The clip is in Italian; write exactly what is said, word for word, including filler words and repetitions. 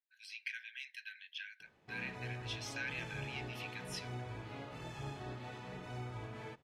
così gravemente danneggiata da rendere necessaria la riedificazione.